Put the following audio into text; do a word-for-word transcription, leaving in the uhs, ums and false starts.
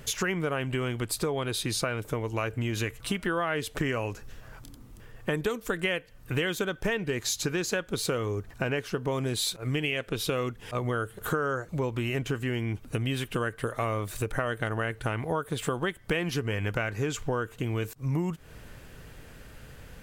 stream that I'm doing, but still want to see silent film with live music, keep your eyes peeled. And don't forget, there's an appendix to this episode, an extra bonus mini episode uh, where Kerr will be interviewing the music director of the Paragon Ragtime Orchestra, Rick Benjamin, about his working with mood